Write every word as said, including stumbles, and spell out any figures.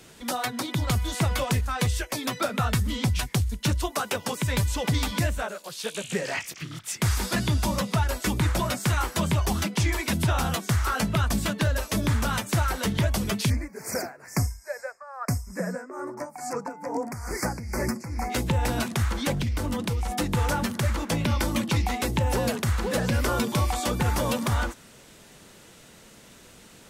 من میدونم دوستم داری همیشه اینو به من میگی که تو بعد حسین توهی یه ذره عاشق برد پیتی بدون برو بر توهی پر سرباز آخه کی میگه ترس البته دل اون مطلع یه دونه کلید ترس دل من دل من قفل شده و من یکی دیده یکی اونو دوستی دارم بگو بینم اونو کی دیده دل من قفل شده و من